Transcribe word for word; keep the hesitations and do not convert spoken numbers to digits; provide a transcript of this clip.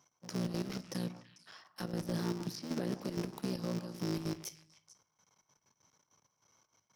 abazaahurizi barikwenda okwihaho gavumenti